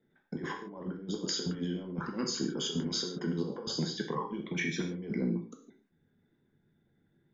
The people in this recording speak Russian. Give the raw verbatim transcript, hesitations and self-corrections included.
Реформа Организации Объединенных Наций, особенно Совета Безопасности, проходит мучительно медленно.